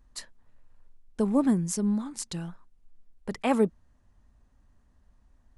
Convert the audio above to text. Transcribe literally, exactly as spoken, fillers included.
The woman's a monster, but every